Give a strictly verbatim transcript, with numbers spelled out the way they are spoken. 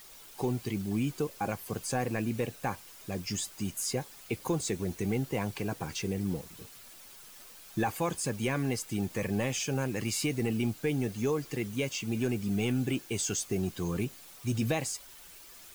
contribuito a rafforzare la libertà, la giustizia e conseguentemente anche la pace nel mondo. La forza di Amnesty International risiede nell'impegno di oltre dieci milioni di membri e sostenitori di diverse